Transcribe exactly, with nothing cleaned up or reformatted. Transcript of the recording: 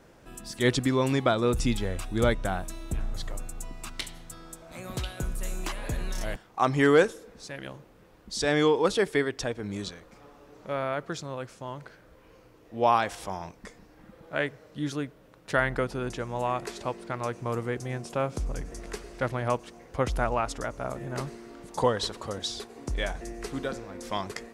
Scared to Be Lonely by Lil T J. We like that. Yeah, let's go. All right. I'm here with Samuel. Samuel, what's your favorite type of music? Uh, I personally like funk. Why funk? I usually try and go to the gym a lot. Just helps kind of like motivate me and stuff. Like, definitely helps push that last rep out, you know? Of course, of course. Yeah. Who doesn't like funk?